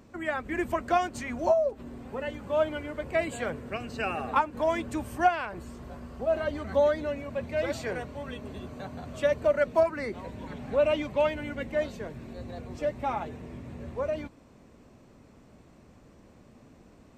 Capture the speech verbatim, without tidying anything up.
Beautiful country. Woo! Where are you going on your vacation? France. I'm going to France. Where are you going on your vacation? Czech Republic. Czech Republic. Where are you going on your vacation? Czechia. Where are you?